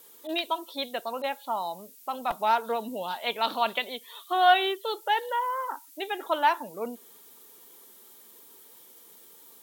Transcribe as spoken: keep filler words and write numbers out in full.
นี่ต้องคิดเดี๋ยวต้องเรียกซ้อมต้องแบบว่ารวมหัวเอกละครกันอีกเฮ้ยตื่นเต้นนะนี่เป็นคนแรกของรุ่น